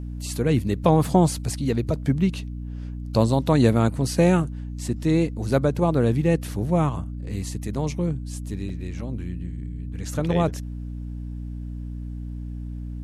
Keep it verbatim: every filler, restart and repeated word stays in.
Cet artiste-là, il venait pas en France parce qu'il n'y avait pas de public. De temps en temps, il y avait un concert, c'était aux abattoirs de la Villette, faut voir. Et c'était dangereux, c'était les, les gens du, du, de l'extrême droite.